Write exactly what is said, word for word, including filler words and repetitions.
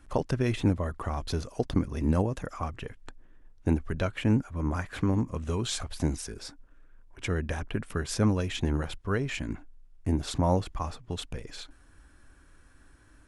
Cultivation of our crops is ultimately no other object than the production of a maximum of those substances which are adapted for assimilation and respiration in the smallest possible space.